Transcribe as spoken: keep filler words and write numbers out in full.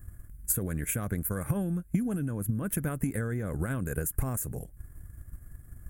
So when you're shopping for a home, you want to know as much about the area around it as possible.